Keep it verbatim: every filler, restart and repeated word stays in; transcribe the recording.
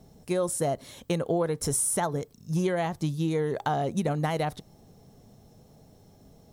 skill set in order to sell it year after year, uh, you know, night after